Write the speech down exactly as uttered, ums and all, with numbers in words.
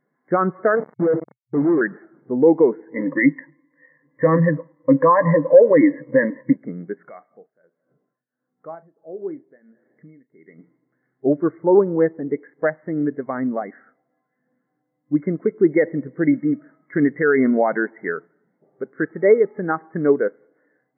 John starts with the word, the logos in Greek. John has, God has always been speaking, this gospel says. God has always been communicating, overflowing with and expressing the divine life. We can quickly get into pretty deep Trinitarian waters here, but for today it's enough to notice